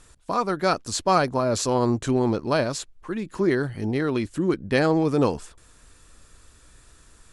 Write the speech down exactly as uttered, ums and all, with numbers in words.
Father got the spyglass on to him at last, pretty clear, and nearly threw it down with an oath.